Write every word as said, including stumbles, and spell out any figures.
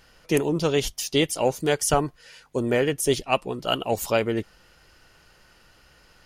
den Unterricht stets aufmerksam und meldet sich ab und an auch freiwillig.